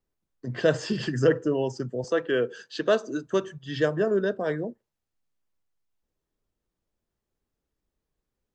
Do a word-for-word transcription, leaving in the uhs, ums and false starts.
Classique, exactement. C'est pour ça que, je sais pas, toi, tu digères bien le lait, par exemple?